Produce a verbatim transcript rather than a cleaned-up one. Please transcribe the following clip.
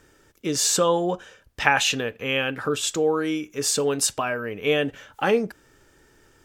is so passionate and her story is so inspiring. And I